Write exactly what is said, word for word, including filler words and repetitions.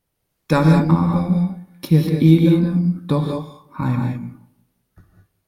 Dann aber kehrt Elam doch heim.